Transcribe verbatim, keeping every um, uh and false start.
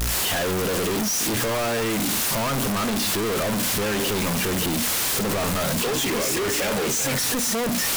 K, whatever it is, if I find the money to do it, I'm very keen on drinking for the run home. Of course you are, you're a cowboy. six percent.